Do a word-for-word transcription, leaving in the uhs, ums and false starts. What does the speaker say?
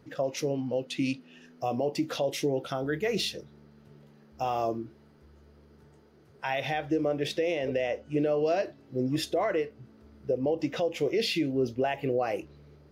cultural, multi, uh, multicultural congregation. Um, I have them understand that, you know what, when you started, the multicultural issue was black and white.